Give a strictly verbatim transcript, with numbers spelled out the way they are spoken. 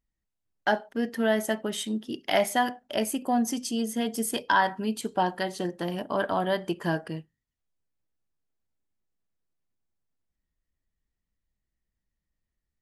अब थोड़ा ऐसा क्वेश्चन कि ऐसा ऐसी कौन सी चीज है जिसे आदमी छुपा कर चलता है और औरत दिखाकर।